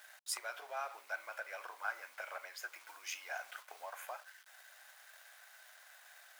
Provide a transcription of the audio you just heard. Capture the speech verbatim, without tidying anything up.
s'hi va trobar abundant material romà i enterraments de tipologia antropomorfa